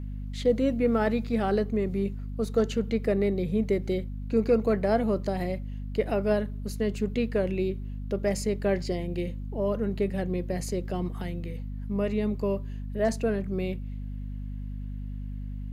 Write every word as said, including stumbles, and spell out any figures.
शदीद बीमारी की हालत में भी उसको छुट्टी करने नहीं देते, क्योंकि उनको डर होता है कि अगर उसने छुट्टी कर ली तो पैसे कट जाएंगे और उनके घर में पैसे कम आएंगे। मरियम को रेस्टोरेंट में